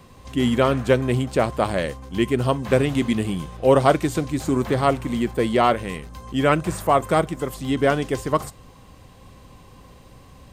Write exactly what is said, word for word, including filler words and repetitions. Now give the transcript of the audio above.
कि ईरान जंग नहीं चाहता है, लेकिन हम डरेंगे भी नहीं और हर किस्म की सूरत हाल के लिए तैयार हैं। ईरान के सफारतकार की तरफ से ये बयान एक ऐसे वक्त